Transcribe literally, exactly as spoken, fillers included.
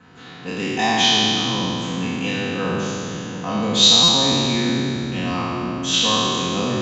the action of the universe. I'm going to stop right here and I'll start with another